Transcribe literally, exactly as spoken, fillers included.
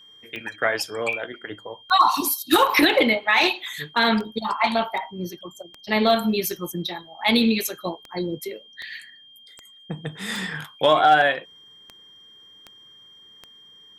he reprised the role. That'd be pretty cool. Oh, he's so good in it, right? Um, yeah, I love that musical so much. And I love musicals in general. Any musical I will do. Well, uh,